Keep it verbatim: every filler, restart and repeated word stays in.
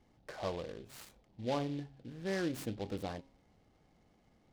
colors. One very simple design.